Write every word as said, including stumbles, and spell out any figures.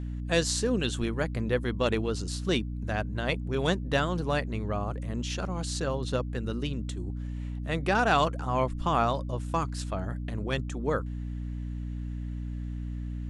As soon as we reckoned everybody was asleep that night, we went down to Lightning Rod and shut ourselves up in the lean-to and got out our pile of foxfire and went to work.